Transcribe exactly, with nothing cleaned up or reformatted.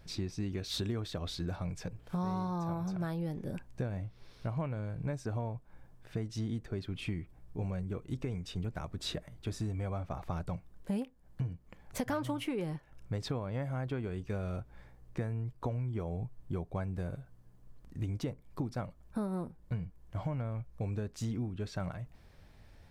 其实是一个十六小时的航程，哦，蛮远的。对，然后呢，那时候飞机一推出去，我们有一个引擎就打不起来，就是没有办法发动。哎、欸，嗯，才刚出去耶。没错，因为它就有一个跟供油有关的零件故障了。嗯嗯嗯，然后呢，我们的机务就上来，